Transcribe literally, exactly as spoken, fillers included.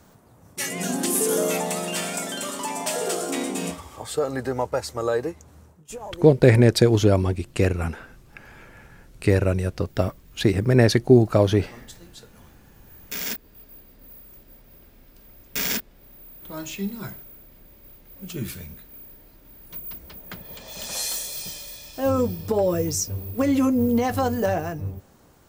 I'll certainly do my best, my lady. Kun on tehneet se useammankin kerran, kerran ja tota, siihen menee se kuukausi. Does she know? What do you think? Oh boys, will you never learn?